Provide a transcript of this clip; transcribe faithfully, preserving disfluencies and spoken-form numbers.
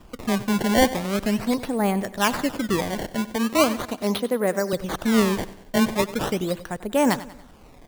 Attempting to move them with intent to land at Las Recibias and from thence to enter the river with his canoes and take the city of Cartagena.